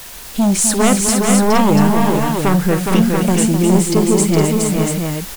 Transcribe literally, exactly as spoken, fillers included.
He swept Maria from her feet as he used his head.